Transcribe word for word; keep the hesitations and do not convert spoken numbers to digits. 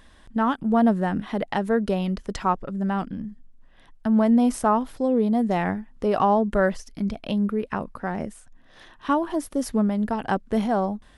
Not one of them had ever gained the top of the mountain, and when they saw Florina there, they all burst into angry outcries. "How has this woman got up the hill?